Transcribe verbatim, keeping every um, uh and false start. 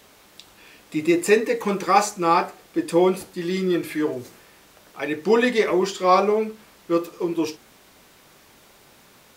Die dezente Kontrastnaht betont die Linienführung. Eine bullige Ausstrahlung wird unter